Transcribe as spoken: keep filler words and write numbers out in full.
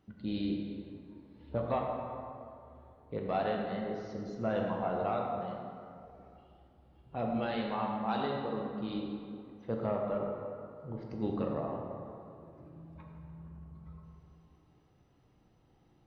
की फ़िक़्ह के बारे में इस सिलसिला मुहाज़रात में अब मैं इमाम मालिक और उनकी फ़िक़्ह पर गुफ्तगू कर रहा हूँ।